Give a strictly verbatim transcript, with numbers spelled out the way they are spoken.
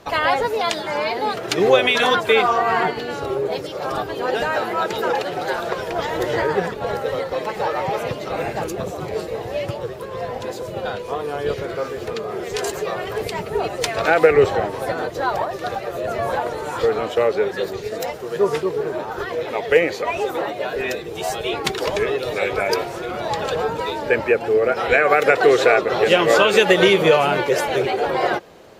Casa mi alleno. Due minuti. Ah, Berlusconi. Poi non so se... Dove, dove, dove? No, pensa. Distinto. Sì, dai, dai. Tempiatura. Lei guarda tu, sai perché... C'è un sosia di Livio anche.